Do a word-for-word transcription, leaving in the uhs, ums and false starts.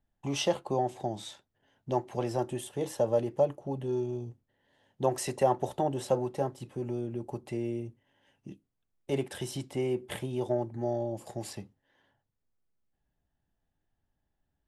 plus cher qu'en France. Donc pour les industriels, ça valait pas le coup de... Donc c'était important de saboter un petit peu le, le côté électricité, prix, rendement français.